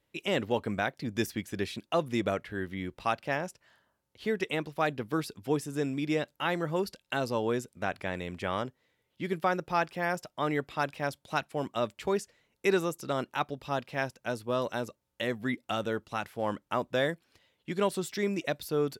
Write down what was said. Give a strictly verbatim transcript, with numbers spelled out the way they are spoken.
And welcome back to this week's edition of the About to Review podcast. Here to amplify diverse voices in media, I'm your host, as always, that guy named John. You can find the podcast on your podcast platform of choice. It is listed on Apple Podcast as well as every other platform out there. You can also stream the episodes